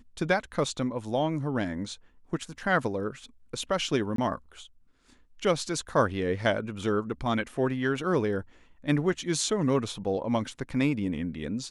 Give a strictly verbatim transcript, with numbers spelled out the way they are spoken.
to that custom of long harangues which the traveller especially remarks, just as Cartier had observed upon it forty years earlier, and which is so noticeable amongst the Canadian Indians,